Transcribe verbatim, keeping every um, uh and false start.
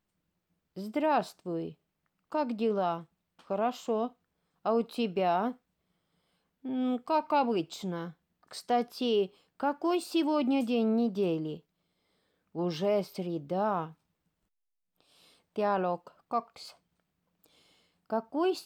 Здравствуй. Как дела? Хорошо. А у тебя? М, как обычно. Кстати, какой сегодня день недели? Уже среда. Dialoog kaks. Какой